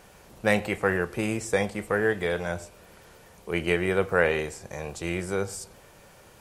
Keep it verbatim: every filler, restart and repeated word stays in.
Thank you for your peace. Thank you for your goodness. We give you the praise in Jesus'